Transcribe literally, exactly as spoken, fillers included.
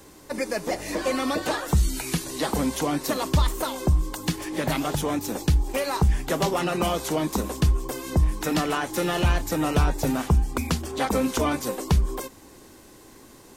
Ya con twenty, la passa. Ya gamba twenty, hela. Ya ba wanna know twenty. Tena la, tena la, tena la, tena. Ya con twenty.